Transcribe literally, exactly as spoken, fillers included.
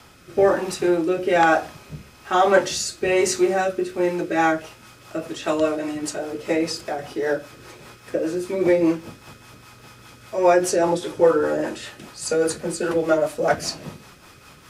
Important to look at how much space we have between the back of the cello and the inside of the case back here, because it's moving, oh, I'd say almost a quarter of an inch, so it's a considerable amount of flex.